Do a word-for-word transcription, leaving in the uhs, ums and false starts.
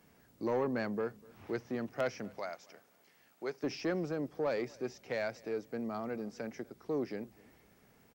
lower member with the impression plaster. With the shims in place, this cast has been mounted in centric occlusion,